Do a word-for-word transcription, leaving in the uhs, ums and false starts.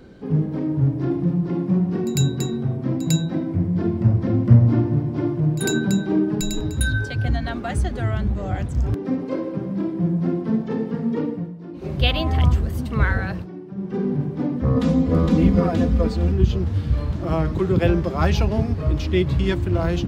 Taking an ambassador on board. Get in touch with Tamara. Neben einer persönlichen äh, kulturellen Bereicherung entsteht hier vielleicht